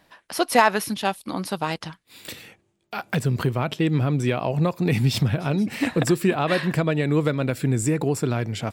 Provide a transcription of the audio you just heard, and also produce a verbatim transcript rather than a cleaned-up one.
Sozialwissenschaften und so weiter. Also im Privatleben haben Sie ja auch noch, nehme ich mal an. Und so viel arbeiten kann man ja nur, wenn man dafür eine sehr große Leidenschaft